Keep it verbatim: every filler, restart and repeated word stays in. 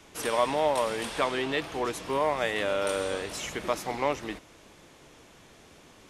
C'est vraiment une paire de lunettes pour le sport et euh, si je fais pas semblant, je mets